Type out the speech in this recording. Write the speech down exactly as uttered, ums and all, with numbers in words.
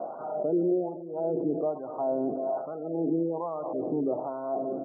فالموريات قدحا فالمغيرات صبحا